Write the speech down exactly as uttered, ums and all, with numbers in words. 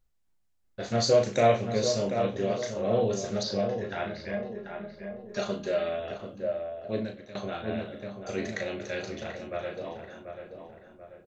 ففي نفس الوقت تعرف القصة وتقضي وقت فراغ، بس في نفس الوقت تتعلم يعني، تاخد ودنك بتاخد على طريقة الكلام بتاعتهم، تتعلم بلد أو